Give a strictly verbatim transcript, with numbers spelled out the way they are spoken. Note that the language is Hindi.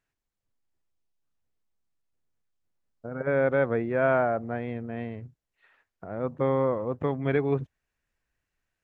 अरे अरे भैया, नहीं नहीं। वो तो वो तो मेरे को